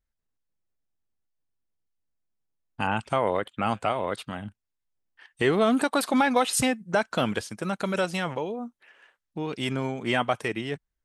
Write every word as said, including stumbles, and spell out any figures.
Ah, tá ótimo. Não, tá ótimo, é. Eu, a única coisa que eu mais gosto, assim, é da câmera, assim, tendo uma câmerazinha boa o- e, no, e a bateria.